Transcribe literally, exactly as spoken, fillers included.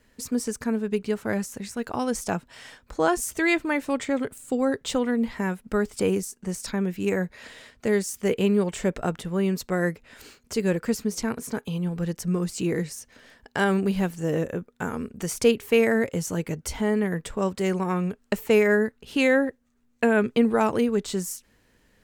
Christmas is kind of a big deal for us. There's like all this stuff. Plus, three of my four children, four children have birthdays this time of year. There's the annual trip up to Williamsburg to go to Christmastown. It's not annual, but it's most years. Um, we have the um, the state fair is like a ten or twelve day long affair here um, in Raleigh, which is